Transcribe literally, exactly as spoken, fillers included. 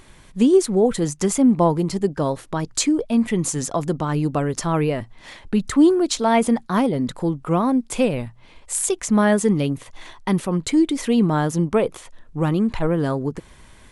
These waters disembogue into the Gulf by two entrances of the Bayou Barataria, between which lies an island called Grande Terre, six miles in length and from two to three miles in breadth, running parallel with the